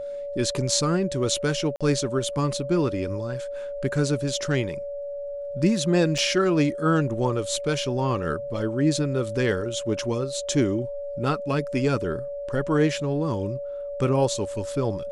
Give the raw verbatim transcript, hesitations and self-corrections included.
is consigned to a special place of responsibility in life because of his training. These men surely earned one of special honor by reason of theirs, which was, too, not like the other, preparation alone, but also fulfillment.